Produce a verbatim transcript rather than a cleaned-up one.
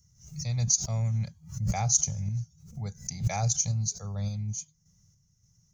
in its own bastion, with the bastions arranged